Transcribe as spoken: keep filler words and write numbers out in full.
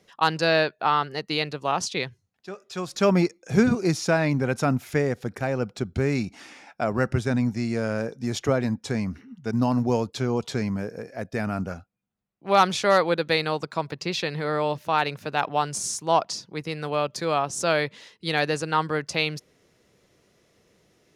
under um, at the end of last year. Tils, tell me, who is saying that it's unfair for Caleb to be uh, representing the uh, the Australian team, the non-World Tour team at, at Down Under? Well, I'm sure it would have been all the competition who are all fighting for that one slot within the World Tour. So, you know, there's a number of teams